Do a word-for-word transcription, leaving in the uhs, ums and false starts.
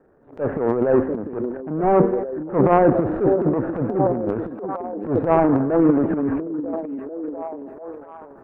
special relationship. And now it provides a system of forgiveness designed mainly to